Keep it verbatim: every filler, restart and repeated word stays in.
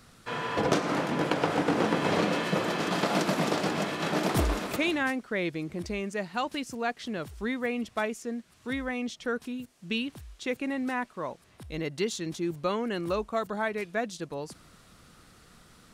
Canine Craving contains a healthy selection of free-range bison, free-range turkey, beef, chicken, and mackerel, in addition to bone and low-carbohydrate vegetables,